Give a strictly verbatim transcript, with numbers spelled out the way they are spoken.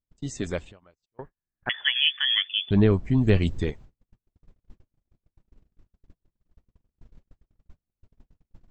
Si ces affirmations ne contenaient aucune vérité.